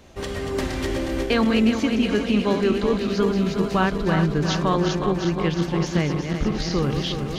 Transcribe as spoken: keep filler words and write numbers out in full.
É uma iniciativa que envolveu todos os alunos do quarto ano das escolas públicas do Conselho, professores,